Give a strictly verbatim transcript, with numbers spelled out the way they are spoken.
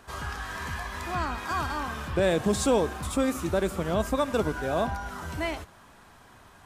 와, 아, 아. 네, 도쇼 초이스 이달의 소녀 소감 들어볼게요. 네.